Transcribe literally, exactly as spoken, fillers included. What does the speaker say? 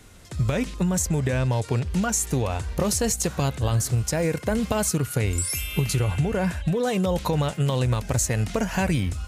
Baik emas muda maupun emas tua, proses cepat langsung cair tanpa survei. Ujroh murah mulai nol koma nol lima persen per hari.